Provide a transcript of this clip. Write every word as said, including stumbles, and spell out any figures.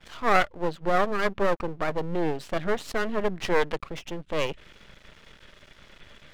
heart was well nigh broken by the news that her son had abjured the Christian faith.